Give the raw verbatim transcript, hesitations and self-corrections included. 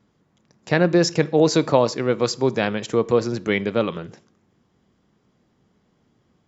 Cannabis can also cause irreversible damage to a person's brain development.